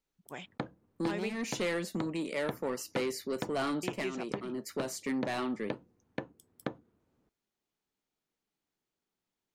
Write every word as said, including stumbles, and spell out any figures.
Bueno. Lanier shares Moody Air Force Base with Lowndes County on its western boundary.